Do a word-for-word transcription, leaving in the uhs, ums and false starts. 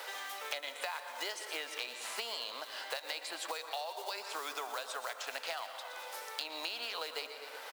And in fact, this is a theme that makes its way all the way through the resurrection account. Immediately they